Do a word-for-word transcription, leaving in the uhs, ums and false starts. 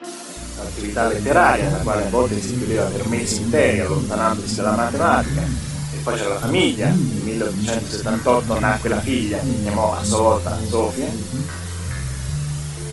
l'attività letteraria, nella quale a volte si chiudeva per mesi interi allontanandosi dalla matematica, e poi c'era la famiglia. Nel milleottocentosettantotto nacque la figlia, che chiamò a sua volta Sofia.